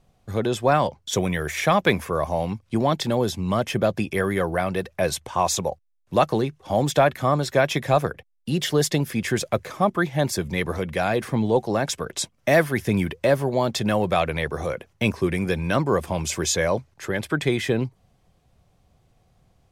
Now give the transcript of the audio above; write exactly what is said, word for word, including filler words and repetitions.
neighborhood as well. So when you're shopping for a home, you want to know as much about the area around it as possible. Luckily, Homes dot com has got you covered. Each listing features a comprehensive neighborhood guide from local experts. Everything you'd ever want to know about a neighborhood, including the number of homes for sale, transportation,